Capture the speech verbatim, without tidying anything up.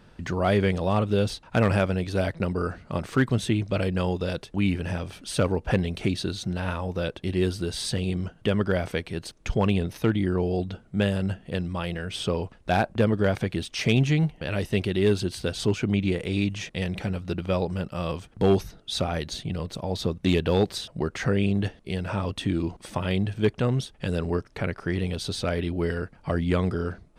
driving a lot of this. I don't have an exact number on frequency, but I know that we even have several pending cases now that it is this same demographic. It's twenty and thirty-year-old men and minors. So that demographic is changing, and I think it is. It's the social media age and kind of the development of both sides. You know, it's also the adults. We're trained in how to find victims, and then we're kind of creating a society where our younger